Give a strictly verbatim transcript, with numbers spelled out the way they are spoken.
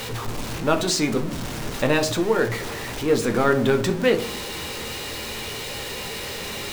not to see them, and as to work, he has the garden dug to bit.